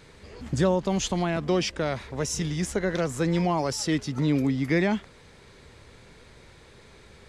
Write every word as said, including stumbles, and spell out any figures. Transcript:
Дело в том, что моя дочка Василиса как раз занималась все эти дни у Игоря.